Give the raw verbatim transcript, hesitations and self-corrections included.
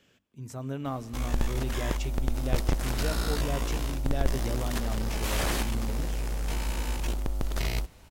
insanların ağzından böyle gerçek bilgiler çıkınca o gerçek bilgiler de yalan yanlış olarak bilinir.